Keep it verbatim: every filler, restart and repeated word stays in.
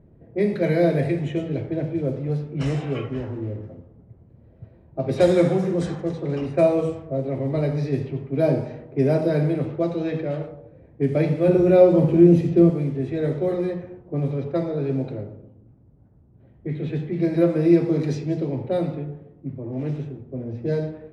encargada de la ejecución de las penas privativas y no privativas de libertad. A pesar de los múltiples esfuerzos realizados para transformar la crisis estructural que data de al menos cuatro décadas, el país no ha logrado construir un sistema penitenciario acorde con nuestros estándares democráticos. Esto se explica en gran medida por el crecimiento constante y por momentos exponencial